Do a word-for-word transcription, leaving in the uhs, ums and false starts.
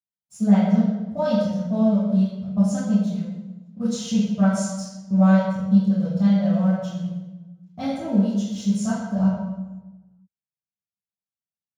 Sled pointed hollow possante, which she thrust right into the tender orange leaf, and through which she sucked up